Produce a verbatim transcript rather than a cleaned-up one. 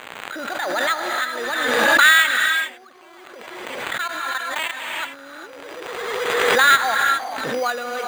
คือก็แบบว่าเล่าให้ฟังเลยว่าหนูบ้านเข้ามาวันแรกทำลาออกทัวร์เลย